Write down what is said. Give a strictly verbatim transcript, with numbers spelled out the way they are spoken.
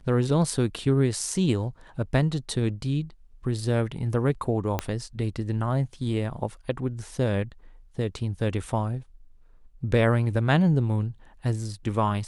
There is also a curious seal appended to a deed preserved in the Record Office, dated the ninth year of Edward the Third, thirteen thirty-five, bearing the Man in the Moon as its device.